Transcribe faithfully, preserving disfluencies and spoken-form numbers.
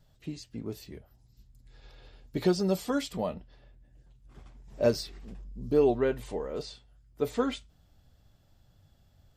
Peace be with you. Because in the first one, as Bill read for us, the first